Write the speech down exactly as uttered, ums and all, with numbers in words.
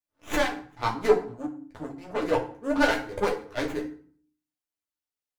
三场又无，普丁会用，乌克兰也会采取。